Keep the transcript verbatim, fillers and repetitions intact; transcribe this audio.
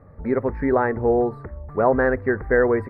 Beautiful tree-lined holes, well-manicured fairways